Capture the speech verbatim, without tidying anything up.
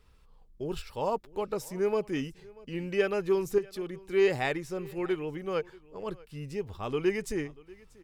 ওঁর সবকটা সিনেমাতেই ইন্ডিয়ানা জোন্সের চরিত্রে হ্যারিসন ফোর্ডের অভিনয় আমার কী যে ভালো লেগেছে!